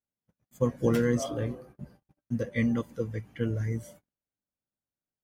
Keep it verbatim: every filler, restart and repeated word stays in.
For polarized light, the end of the vector lies